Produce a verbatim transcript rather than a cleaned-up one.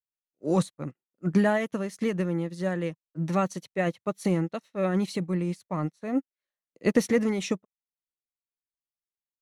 оспы. Для этого исследования взяли двадцать пять пациентов, э, они все были испанцы. Это исследование еще